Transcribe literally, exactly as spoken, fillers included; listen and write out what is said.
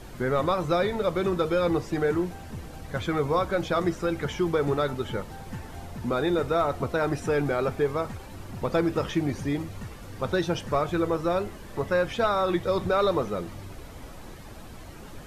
במאמר זין רבנו מדבר על נושאים אלו, כאשר מבואר כאן שעם ישראל קשור באמונה הקדושה. מעניין לדעת מתי עם ישראל מעל הטבע, מתי מתרחשים ניסים, מתי יש השפעה של המזל, מתי אפשר להתעלות מעל המזל.